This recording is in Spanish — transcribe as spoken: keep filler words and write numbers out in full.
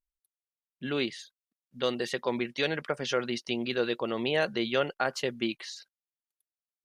Louis, donde se convirtió en el profesor distinguido de economía de John H. Biggs.